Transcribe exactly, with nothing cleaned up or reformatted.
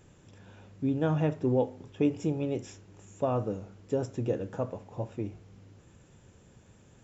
we now have to walk twenty minutes farther just to get a cup of coffee